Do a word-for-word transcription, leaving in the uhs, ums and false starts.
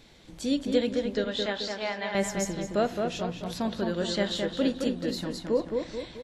T I C, directrice de recherche chez A N R S au C E V I P O F, au Centre de recherche politique de Sciences Po.